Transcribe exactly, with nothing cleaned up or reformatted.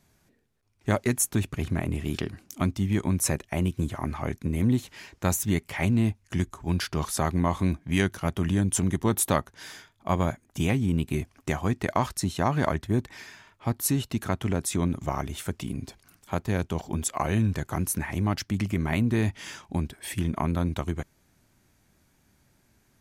Ja, jetzt durchbrechen wir eine Regel, an die wir uns seit einigen Jahren halten, nämlich, dass wir keine Glückwunschdurchsagen machen. Wir gratulieren zum Geburtstag. Aber derjenige, der heute achtzig Jahre alt wird, hat sich die Gratulation wahrlich verdient. Hat er doch uns allen, der ganzen Heimatspiegel-Gemeinde und vielen anderen darüber